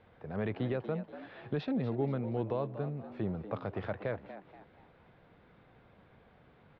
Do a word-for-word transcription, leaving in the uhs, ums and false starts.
أمريكية لشن هجوم مضاد في منطقة خركاف.